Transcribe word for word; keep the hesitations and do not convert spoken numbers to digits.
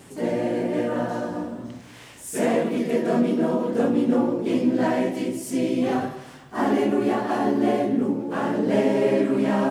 Servite Domino, Domino in laetitia. Alleluia, alleluia, alleluia.